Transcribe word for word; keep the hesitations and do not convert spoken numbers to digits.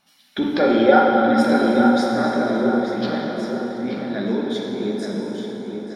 Tuttavia non è stata dimostrata la loro efficacia né la loro sicurezza.